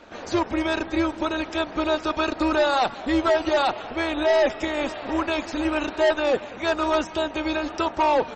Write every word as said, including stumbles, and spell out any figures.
Su primer triunfo en el Campeonato Apertura. Y vaya, Velázquez, un ex Libertad, ganó bastante bien el Topo.